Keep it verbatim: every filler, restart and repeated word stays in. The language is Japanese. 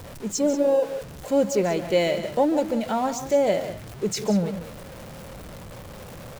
一応コーチがいて、音楽に合わせて打ち込む